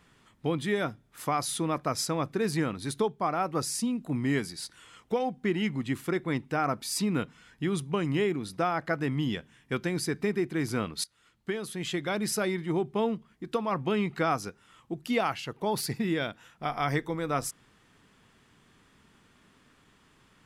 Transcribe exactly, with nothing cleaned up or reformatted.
Bom dia, faço natação há treze anos. Estou parado há cinco meses. Qual o perigo de frequentar a piscina e os banheiros da academia? Eu tenho setenta e três anos. Penso em chegar e sair de roupão e tomar banho em casa. O que acha? Qual seria a, a recomendação?